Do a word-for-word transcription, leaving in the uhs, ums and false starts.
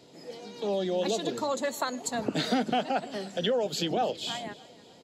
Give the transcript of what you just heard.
Oh, you're I lovely. should have called her Phantom. And you're obviously Welsh. I am.